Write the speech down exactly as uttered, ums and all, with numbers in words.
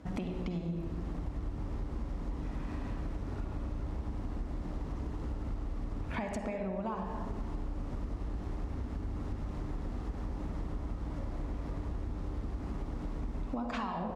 ติดดีใครจะไปรู้ล่ะว่าเขา